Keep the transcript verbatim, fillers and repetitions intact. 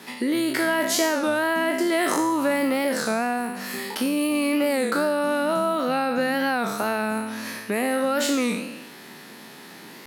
לקראת שבת לכו ונלכה, כי נגור הברכה מראש מ...